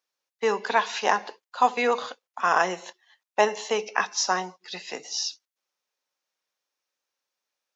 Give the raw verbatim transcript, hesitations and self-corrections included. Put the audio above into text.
Bywgraffiad cofiwch a oedd Benthyg Atsain Griffiths.